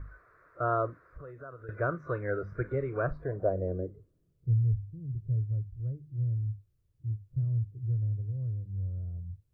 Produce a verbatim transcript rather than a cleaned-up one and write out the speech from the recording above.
um, plays out of the gunslinger, the spaghetti western dynamic in this scene, because like right when he's challenged, you're a Mandalorian, you're um,